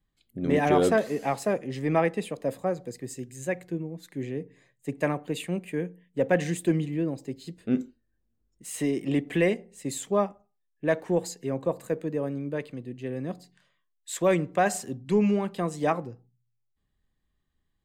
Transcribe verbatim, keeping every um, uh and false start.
Mais Donc, alors euh, ça, alors ça, je vais m'arrêter sur ta phrase parce que c'est exactement ce que j'ai. C'est que tu as l'impression qu'il n'y a pas de juste milieu dans cette équipe. Mm. C'est, les plays, c'est soit la course et encore très peu des running backs, mais de Jalen Hurts, soit une passe d'au moins quinze yards